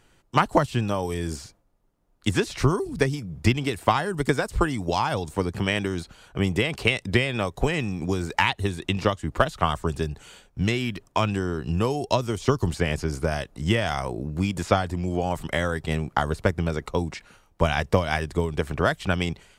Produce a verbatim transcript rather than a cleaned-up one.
My question, though, is, is this true that he didn't get fired? Because that's pretty wild for the Commanders. I mean, Dan Can- Dan uh, Quinn was at his introductory press conference and made under no other circumstances that, yeah, we decided to move on from Eric, and I respect him as a coach, but I thought I had to go in a different direction. I mean,